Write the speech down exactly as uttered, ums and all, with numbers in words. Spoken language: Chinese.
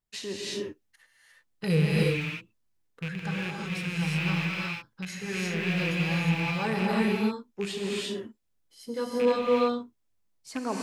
是诶，不是大陆航行员呢，他是那个什么华人呢？不是，新加坡、香港。